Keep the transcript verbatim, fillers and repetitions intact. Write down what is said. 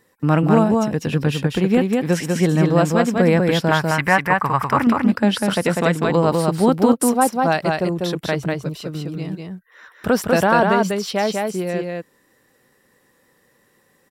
Марго, Марго, тебе тоже большой привет. привет. Восхитительная была свадьба, я пришла в себя только во вторник, мне кажется, хотя свадьба была в субботу. Свадьба — это лучший праздник вообще в мире. Просто радость, счастье.